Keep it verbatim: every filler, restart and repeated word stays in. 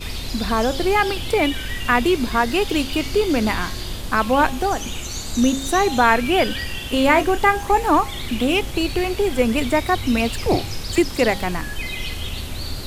ᱵᱷᱟᱨᱚᱛ ᱨᱮᱭᱟᱜ ᱢᱤᱫᱴᱮᱱ ᱟᱹᱰᱤ ᱵᱷᱟᱜᱮ ᱠᱨᱤᱠᱮᱴ ᱴᱤᱢ ᱢᱮᱱᱟᱜᱼᱟ ᱾ ᱟᱵᱚᱣᱟᱜ ᱫᱚᱞ ᱢᱤᱫᱥᱟᱭ ᱵᱟᱨᱜᱮᱞ ᱮᱭᱟᱭ ᱜᱚᱴᱟᱝ ᱠᱷᱚᱱ ᱦᱚᱸ ᱰᱷᱮᱨ ᱴᱤ ᱴᱳᱭᱮᱱᱴᱤ ᱡᱮᱜᱮᱫ ᱡᱟᱠᱟᱛ ᱢᱮᱪ ᱠᱚ ᱡᱤᱛᱠᱟᱹᱨ ᱟᱠᱟᱱᱟ ᱾